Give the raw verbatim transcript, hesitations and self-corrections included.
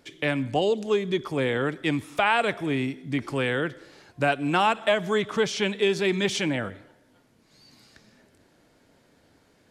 and boldly declared, emphatically declared, that not every Christian is a missionary.